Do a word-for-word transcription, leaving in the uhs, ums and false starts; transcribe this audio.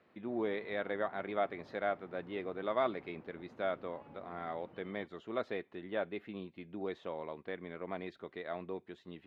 due è arrivata in serata da Diego Della Valle, che intervistato a otto e mezzo sulla sette, li ha definiti due sola, un termine romanesco che ha un doppio significato.